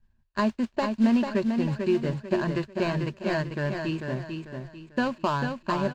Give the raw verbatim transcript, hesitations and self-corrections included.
I suspect many Christians do this to understand the character of Jesus. So far, I have